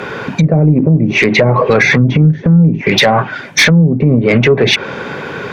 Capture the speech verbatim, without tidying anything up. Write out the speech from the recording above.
意大利物理学家和神经生理学家生物电研究的